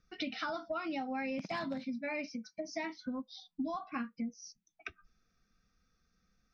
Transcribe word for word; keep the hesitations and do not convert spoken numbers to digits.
to California, where he established his very successful law practice.